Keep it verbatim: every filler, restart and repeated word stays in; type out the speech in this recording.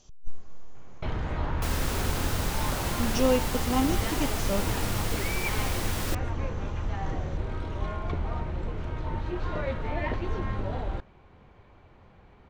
джой позвони в девятьсот